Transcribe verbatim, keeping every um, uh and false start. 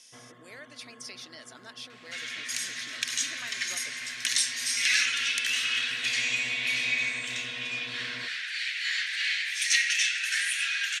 where the train station is. I'm not sure where the train station is. Keep in mind this is also...